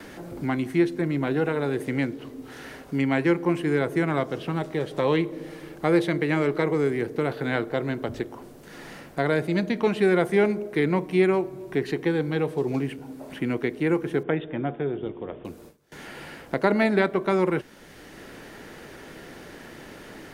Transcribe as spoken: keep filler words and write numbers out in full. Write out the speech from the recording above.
manifieste mi mayor agradecimiento, mi mayor consideración a la persona que hasta hoy ha desempeñado el cargo de directora general, Carmen Pacheco. Agradecimiento y consideración que no quiero que se quede en mero formulismo, sino que quiero que sepáis que nace desde el corazón. A Carmen le ha tocado